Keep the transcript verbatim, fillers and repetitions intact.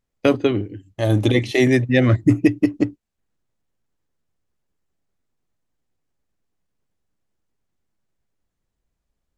Tabii tabii. Yani direkt şey de diyemem.